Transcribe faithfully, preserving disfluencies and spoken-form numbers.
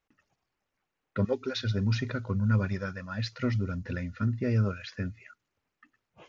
Tomó clases de música con una variedad de maestros durante la infancia y adolescencia.